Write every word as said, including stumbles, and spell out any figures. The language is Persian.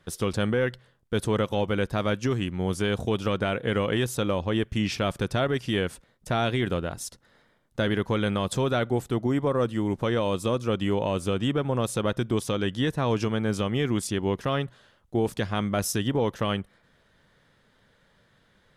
استولتنبرگ به طور قابل توجهی موضع خود را در ارائه سلاح‌های پیشرفته‌تر به کیف تغییر داده است. دبیر کل ناتو در گفتگویی با رادیو اروپای آزاد رادیو آزادی به مناسبت دو سالگی تهاجم نظامی روسیه به اوکراین گفت که همبستگی با اوکراین